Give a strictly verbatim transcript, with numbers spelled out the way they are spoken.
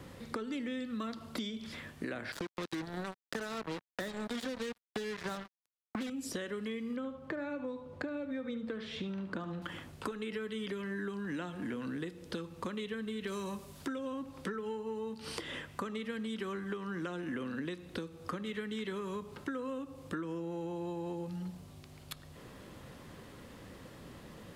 Quand il m'a dit la chose non cravo, tengo io deja. Vinsero no cravo, cavio vinto shinkan. Con ironiro l'un la l'un letto, con ironiro plo plo. Con ironiro l'un la l'un letto, con ironiro plo plo.